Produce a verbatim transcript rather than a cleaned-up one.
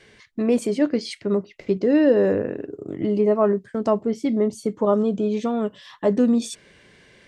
Mais c'est sûr que si je peux m'occuper d'eux, euh, les avoir le plus longtemps possible, même si c'est pour amener des gens euh, à domicile